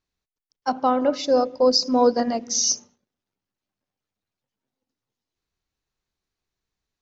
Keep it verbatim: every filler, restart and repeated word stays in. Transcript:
A pound of sugar costs more than eggs.